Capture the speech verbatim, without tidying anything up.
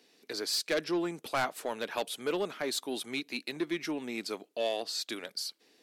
is a scheduling platform that helps middle and high schools meet the individual needs of all students.